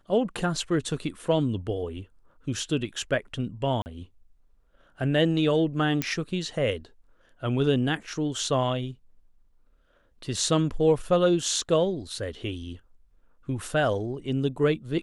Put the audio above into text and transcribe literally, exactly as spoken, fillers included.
Old Caspar took it from the boy, who stood expectant by, and then the old man shook his head, and with a natural sigh, "'Tis some poor fellow's skull," said he, "who fell in the great victory."